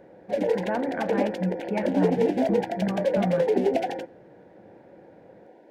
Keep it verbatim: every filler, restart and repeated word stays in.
Die Zusammenarbeit mit Pierre Bailly und Simon Thomas